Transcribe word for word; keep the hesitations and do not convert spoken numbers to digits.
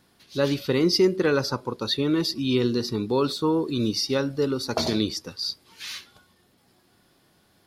La diferencia entre las aportaciones y el desembolso inicial de los accionistas.